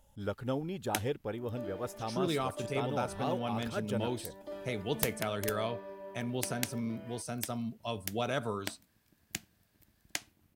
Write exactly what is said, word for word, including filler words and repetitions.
લખનૌની જાહેર પરિવહન વ્યવસ્થામાં truly off the table. That's been the one mentioned the most. Hey, we'll take Tyler Hero and we'll send some we'll send some of whatever's